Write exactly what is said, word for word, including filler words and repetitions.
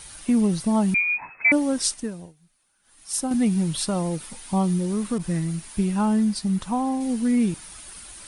He was lying still as still, sunning himself on the riverbank behind some tall reeds.